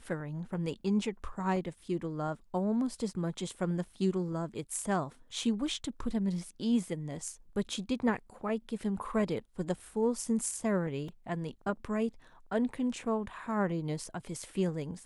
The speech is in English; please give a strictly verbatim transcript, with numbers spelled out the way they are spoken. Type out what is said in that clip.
suffering from the injured pride of feudal love almost as much as from the feudal love itself. She wished to put him at his ease in this, but she did not quite give him credit for the full sincerity and the upright, uncontrolled heartiness of his feelings.